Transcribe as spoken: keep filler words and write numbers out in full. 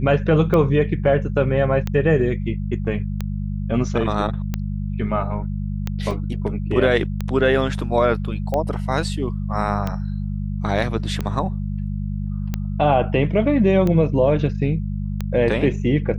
Mas pelo que eu vi aqui perto também é mais tererê que, que tem. Eu não sei Aham. se chimarrão. Como, E como que por é. aí, por aí onde tu mora, tu encontra fácil a, a erva do chimarrão? Ah, tem pra vender em algumas lojas, assim, é, Tem? específicas.